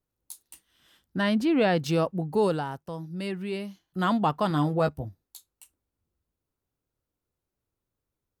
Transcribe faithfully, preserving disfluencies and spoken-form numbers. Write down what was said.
Nigeria ji ọkpụ goolu atọ merie na mgbakọ na mwepụ.